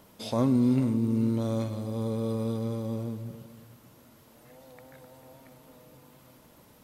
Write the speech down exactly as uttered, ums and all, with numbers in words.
النهار